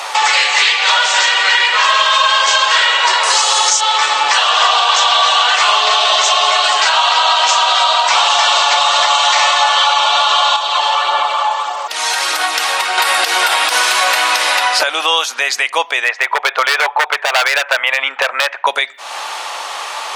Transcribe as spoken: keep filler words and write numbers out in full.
Saludos desde COPE, desde COPE Toledo, COPE Talavera, también en internet, COPE...